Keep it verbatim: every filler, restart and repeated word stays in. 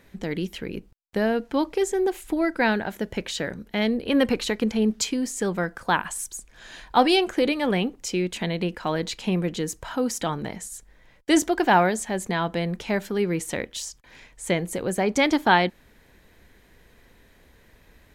thirty-three. The book is in the foreground of the picture, and in the picture contain two silver clasps. I'll be including a link to Trinity College Cambridge's post on this. This Book of Hours has now been carefully researched, since it was identified